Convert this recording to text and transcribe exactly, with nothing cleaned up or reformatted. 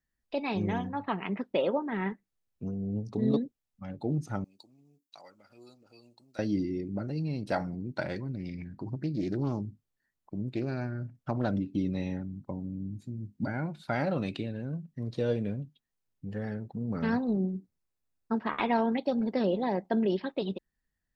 Cái này nó Ừm. nó phản ánh thực tế quá mà. Ừm, cũng đúng, Ừm. mà cũng phần cũng tội bà Hương, bà Hương cũng tại vì bà lấy nghe chồng cũng tệ quá nè, cũng không biết gì đúng không, cũng kiểu là không làm việc gì nè, còn báo phá đồ này kia nữa, ăn chơi nữa, thành ra cũng mệt. Không, không phải đâu, nói chung thì tôi nghĩ là tâm lý phát triển như thế.